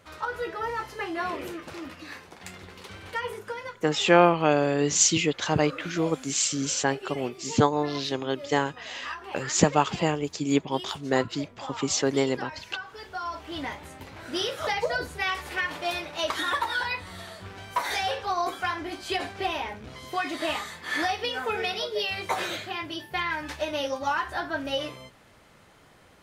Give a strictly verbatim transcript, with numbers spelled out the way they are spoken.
Oh, it's like going up to my nose. Guys, it's going up. Bien sûr, euh, si je travaille toujours d'ici cinq ans, dix ans, j'aimerais bien euh, savoir faire l'équilibre entre ma vie professionnelle et ma vie. These special snacks have been a popular staple from Japan, for Japan. Living for many years, it can be found in a lot of amazing